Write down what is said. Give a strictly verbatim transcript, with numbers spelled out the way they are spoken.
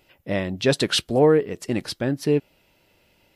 and just explore it. It's inexpensive.